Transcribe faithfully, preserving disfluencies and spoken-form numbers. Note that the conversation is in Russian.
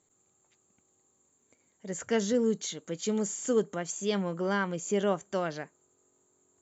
расскажи лучше почему суд по всем углам и серов тоже